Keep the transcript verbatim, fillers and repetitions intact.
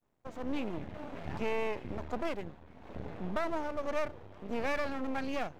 Los niños que nos cooperen. Vamos a lograr llegar a la normalidad.